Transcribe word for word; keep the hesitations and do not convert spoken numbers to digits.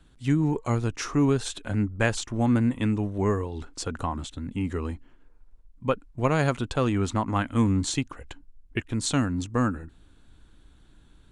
"You are the truest and best woman in the world," said Conniston, eagerly. "But what I have to tell you is not my own secret. It concerns Bernard."